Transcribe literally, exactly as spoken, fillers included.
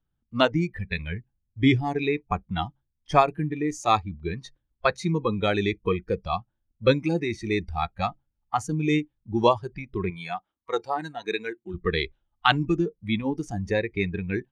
നദീഘട്ടങ്ങൾ ബീഹാറിലെ പട്ന, ജാർഖണ്ഡിലെ സാഹിബ്ഗഞ്ച്, പശ്ചിമ ബംഗാളിലെ കൊൽക്കത്ത, ബംഗ്ലാദേശിലെ ധാക്ക, അസമിലെ ഗുവാഹത്തി തുടങ്ങിയ പ്രധാന നഗരങ്ങൾ ഉൾപ്പെടെ അൻപത് വിനോദസഞ്ചാര കേന്ദ്രങ്ങൾ